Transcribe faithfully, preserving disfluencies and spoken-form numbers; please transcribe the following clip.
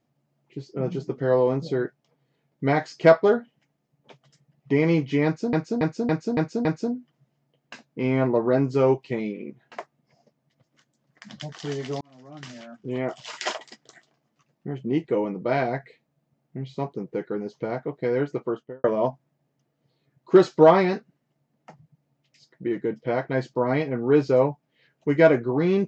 just uh, just the parallel insert. Max Kepler, Danny Jansen, Jansen, Jansen, Jansen, Jansen, Jansen, and Lorenzo Cain. Hopefully they go on a run here. Yeah. There's Nico in the back. There's something thicker in this pack. Okay, there's the first parallel. Chris Bryant. This could be a good pack. Nice Bryant and Rizzo. We got a green